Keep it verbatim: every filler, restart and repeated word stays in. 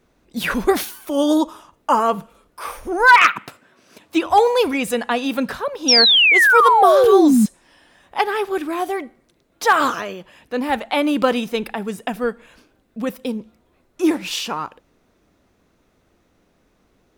You're full of crap! The only reason I even come here is for the models. And I would rather die than have anybody think I was ever within earshot